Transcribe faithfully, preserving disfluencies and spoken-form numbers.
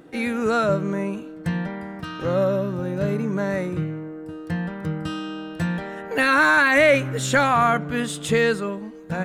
You love me, lovely Lady May. Now I hate the sharpest chisel